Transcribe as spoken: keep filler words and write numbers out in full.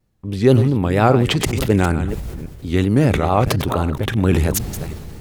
سبزین ہُند معیار وچھِتھ اطمینان ییٚلہ مےٚ راتھ دکانہٕ پیٹھٕ مٔلۍ ہیژ۔